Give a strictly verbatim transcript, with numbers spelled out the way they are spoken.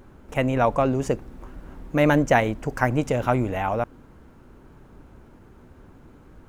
แค่นี้เราก็รู้สึกไม่มั่นใจทุกครั้งที่เจอเขาอยู่แล้ว